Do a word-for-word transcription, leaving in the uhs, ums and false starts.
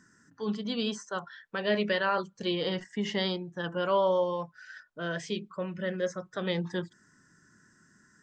punti di vista, magari per altri è efficiente, però eh, sì, comprende esattamente.